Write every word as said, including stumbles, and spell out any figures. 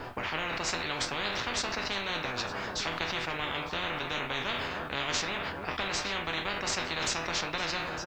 والحرارة تصل إلى مستويات خمسة وثلاثين درجة. سحب كثيفة مع أمطار بالدار البيضاء عشرين. أقل سنين بريبات تصل إلى تسعة عشر درجة